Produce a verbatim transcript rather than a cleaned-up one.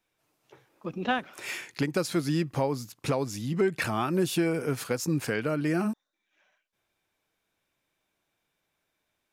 Guten Tag. Klingt das für Sie plausibel? Kraniche fressen Felder leer?